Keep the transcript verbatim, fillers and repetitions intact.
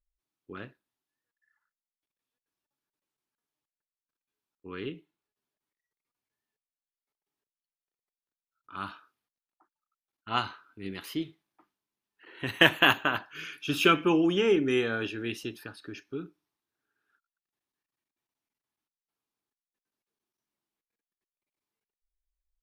Ouais, oui. Ah, ah, mais merci. Je suis un peu rouillé, mais euh, je vais essayer de faire ce que je peux.